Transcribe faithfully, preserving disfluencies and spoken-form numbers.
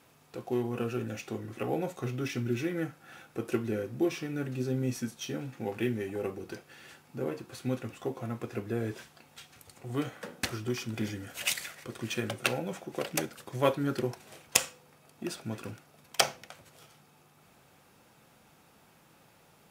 Такое выражение, что микроволновка в ждущем режиме потребляет больше энергии за месяц, чем во время ее работы. Давайте посмотрим, сколько она потребляет в ждущем режиме. Подключаем микроволновку к ваттметру и смотрим.